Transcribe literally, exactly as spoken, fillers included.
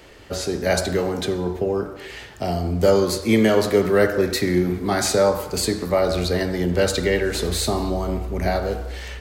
It has to go into a report. Um, those emails go directly to myself, the supervisors, and the investigator, so someone would have it.